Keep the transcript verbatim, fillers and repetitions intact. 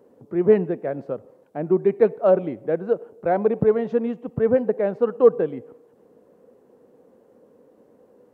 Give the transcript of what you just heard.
prevent the cancer and to detect early. That is, a primary prevention is to prevent the cancer totally.